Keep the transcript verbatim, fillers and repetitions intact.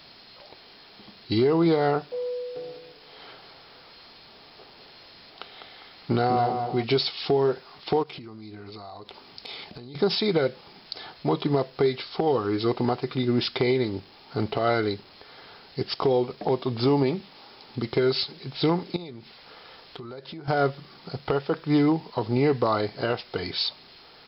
Here we are. Now we're just four four kilometers out, and you can see that Multimap page four is automatically rescaling entirely. It's called auto zooming because it zooms in to let you have a perfect view of nearby airspace.